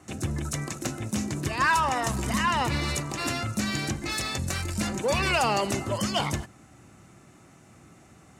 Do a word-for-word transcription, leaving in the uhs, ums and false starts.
Ciao, ciao. Ancora, ancora.